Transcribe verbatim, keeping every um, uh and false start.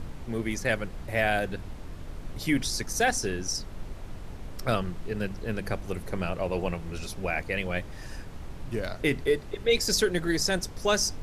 movies haven't had huge successes um, in the in the couple that have come out, although one of them was just whack anyway. Yeah, it, it, it makes a certain degree of sense. Plus,